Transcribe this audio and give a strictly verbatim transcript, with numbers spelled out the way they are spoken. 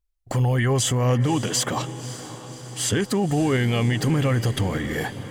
この様子はどうですか？正当防衛が認められたとはいえ